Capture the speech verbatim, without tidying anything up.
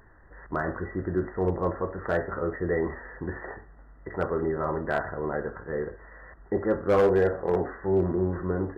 Maar in principe doet zonnebrandfactor vijftig ook zijn ding. Dus ik snap ook niet waarom ik daar geld aan uit heb gegeven. Ik heb wel weer gewoon full movement